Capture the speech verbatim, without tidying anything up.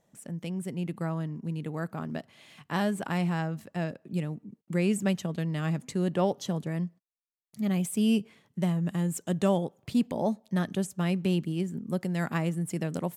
and things that need to grow and we need to work on. But as I have, uh, you know, raised my children, now I have two adult children, and I see them as adult people, not just my babies, and look in their eyes and see their little